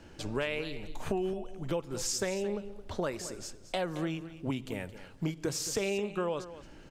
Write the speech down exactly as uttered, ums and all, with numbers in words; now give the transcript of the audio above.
Ray and Crew, we go to the same places every weekend, meet the same girls.